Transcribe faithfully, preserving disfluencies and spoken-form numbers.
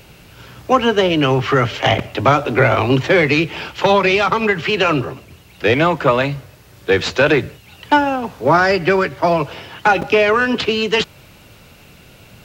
What do they know for a fact about the ground thirty, forty, a hundred feet under them? They know, Cully. They've studied. Oh, why do it, Paul? I guarantee this